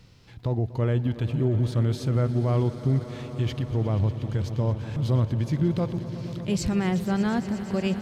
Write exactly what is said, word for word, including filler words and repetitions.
Tagokkal együtt egy jó húszan összeverbuválottunk, és kipróbálhattuk ezt a zanati bicikliutat. És ha már zanat, akkor itt